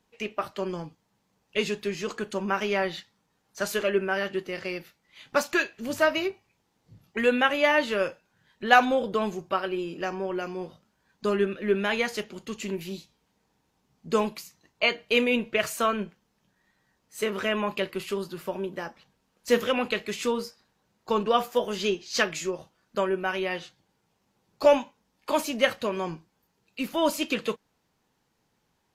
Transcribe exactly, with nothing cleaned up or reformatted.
par ton homme. Et je te jure que ton mariage, ça serait le mariage de tes rêves. Parce que, vous savez, le mariage, l'amour dont vous parlez, l'amour, l'amour, dans le, le mariage, c'est pour toute une vie. Donc, être, aimer une personne, c'est vraiment quelque chose de formidable. C'est vraiment quelque chose qu'on doit forger chaque jour dans le mariage. Comme, considère ton homme. Il faut aussi qu'il te